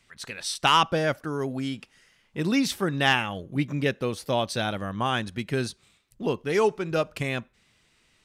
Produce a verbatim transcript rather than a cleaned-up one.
It's going to stop after a week. At least for now, we can get those thoughts out of our minds because, look, they opened up camp